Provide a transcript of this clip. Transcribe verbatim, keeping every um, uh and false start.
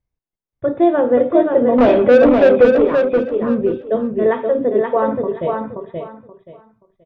Poteva aver colto il momento in cui si è visto nella stanza di quanto c'è.